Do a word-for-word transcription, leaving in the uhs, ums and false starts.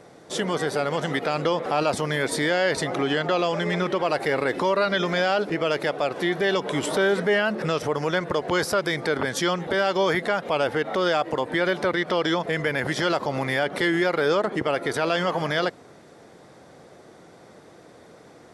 Estaremos invitando a las universidades, incluyendo a la Uniminuto, para que recorran el humedal y para que a partir de lo que ustedes vean nos formulen propuestas de intervención pedagógica para efecto de apropiar el territorio en beneficio de la comunidad que vive alrededor y para que sea la misma comunidad la